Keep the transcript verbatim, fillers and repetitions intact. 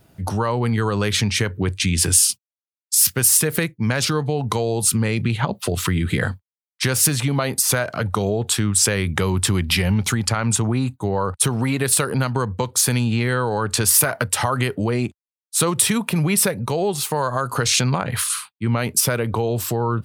grow in your relationship with Jesus. Specific, measurable goals may be helpful for you here. Just as you might set a goal to, say, go to a gym three times a week, or to read a certain number of books in a year, or to set a target weight, so too can we set goals for our Christian life. You might set a goal for